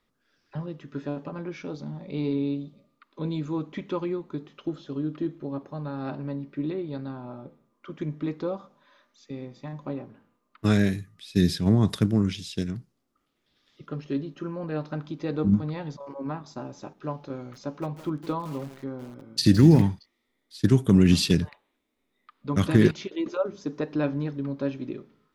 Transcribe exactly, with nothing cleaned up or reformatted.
Ah ouais, tu peux faire pas mal de choses, hein. Et au niveau tutoriaux que tu trouves sur YouTube pour apprendre à le manipuler, il y en a toute une pléthore. C'est c'est incroyable. Ouais, c'est c'est vraiment un très bon logiciel, hein. Et comme je te dis, tout le monde est en train de quitter Adobe Mm. Premiere, ils en ont marre, ça, ça plante, euh, ça plante tout le temps. Donc, euh, C'est lourd, hein. C'est lourd comme logiciel. donc Alors que DaVinci Resolve, c'est peut-être l'avenir du montage vidéo.